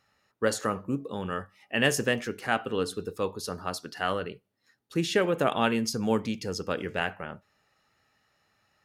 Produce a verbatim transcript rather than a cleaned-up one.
restaurant group owner, and as a venture capitalist with a focus on hospitality. Please share with our audience some more details about your background.